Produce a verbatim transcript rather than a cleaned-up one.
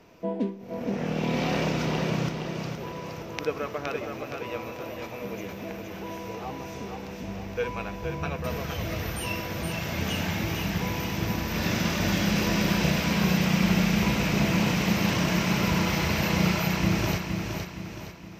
Udah berapa hari? Berapa hari yang yang mengemudi? Dari mana? Dari tanggal berapa?